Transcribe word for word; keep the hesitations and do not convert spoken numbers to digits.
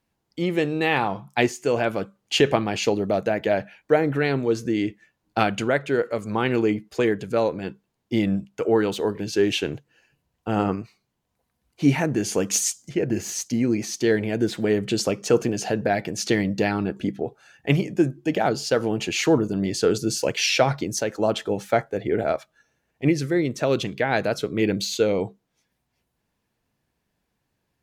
even now, I still have a chip on my shoulder about that guy. Brian Graham was the uh, director of minor league player development in the Orioles organization. Um, he had this like he had this steely stare, and he had this way of just like tilting his head back and staring down at people. And he the, the guy was several inches shorter than me, so it was this like shocking psychological effect that he would have. And he's a very intelligent guy. That's what made him so